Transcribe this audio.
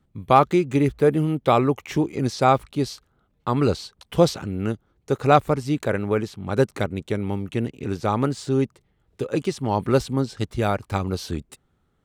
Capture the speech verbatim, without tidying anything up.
باقٕے گِرِفتٲرِین ہُنٛد تعلُق چھُ اِنصاف کِس عملس تھو٘س انٕنہٕ تہٕ خلاف ورزی کَرن وٲلِس مدد کرنہٕ کیٚن مُمکِنہٕ اِلزامن سۭتۍ تہٕ أکِس معاملس منٛز ہتھیار تھاونس سۭتۍ ۔